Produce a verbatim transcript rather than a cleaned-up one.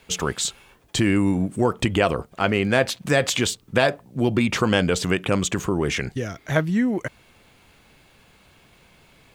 districts to work together. I mean, that's that's just that will be tremendous if it comes to fruition. Yeah. Have you